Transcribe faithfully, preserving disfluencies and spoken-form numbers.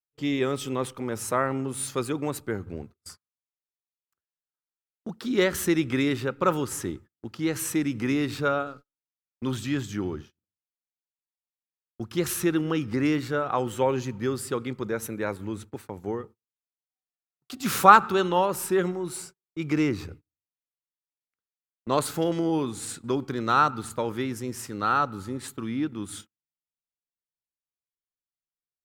que, antes de nós começarmos, fazer algumas perguntas. O que é ser igreja para você? O que é ser igreja nos dias de hoje? O que é ser uma igreja aos olhos de Deus? Se alguém puder acender as luzes, por favor. O que de fato é nós sermos igreja? Nós fomos doutrinados, talvez ensinados, instruídos